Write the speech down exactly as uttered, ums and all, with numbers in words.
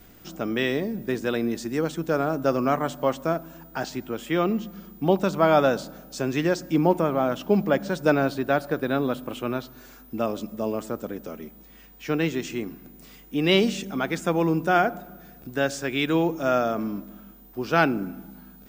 També, des de la iniciativa ciutadana, de donar resposta a situacions moltes vegades senzilles i moltes vegades complexes de necessitats que tenen les persones del nostre territori. Això neix així. I neix amb aquesta voluntat de seguir-ho posant